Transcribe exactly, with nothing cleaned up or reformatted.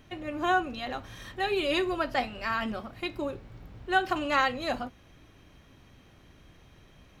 เงินเพิ่มอย่างเงี้ยแล้วแล้วอยู่ดีให้กูมาแต่งงานเหรอให้กูเลิกทำงานนี่เหรอ